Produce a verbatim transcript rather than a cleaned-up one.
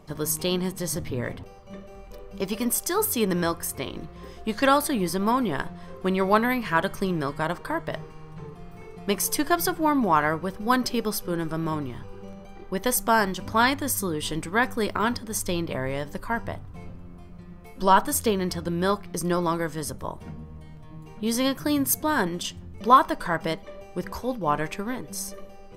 until the stain has disappeared. If you can still see the milk stain, you could also use ammonia when you're wondering how to clean milk out of carpet. Mix two cups of warm water with one tablespoon of ammonia. With a sponge, apply the solution directly onto the stained area of the carpet. Blot the stain until the milk is no longer visible. Using a clean sponge, blot the carpet with cold water to rinse.